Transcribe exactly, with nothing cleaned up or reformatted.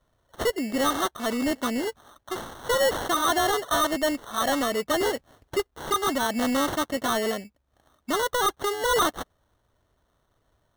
ग्राहकहरूले पनि कसरी साधारण आवेदन फारमहरू पनि ठिकसँग भर्न नसकेका होलान्। मलाई त अचम्म लाग्छ।